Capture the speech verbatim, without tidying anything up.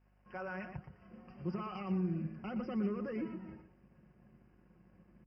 Kalahin? Basta, um, ay basta minuto tayo.